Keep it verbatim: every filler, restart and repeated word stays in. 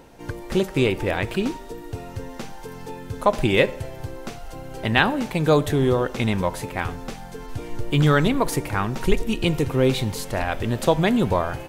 Click the A P I key, copy it, and now you can go to your In-Inbox account. In your In-Inbox account, click the Integrations tab in the top menu bar.